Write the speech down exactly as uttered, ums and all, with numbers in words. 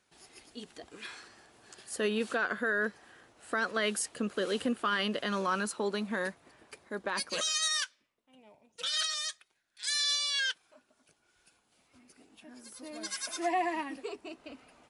eat them. So you've got her front legs completely confined, and Alana's holding her her back leg. I know. I'm so sad.